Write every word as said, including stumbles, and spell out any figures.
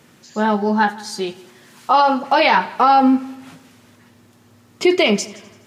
Well, we'll have to see. Um, oh yeah, um, two things.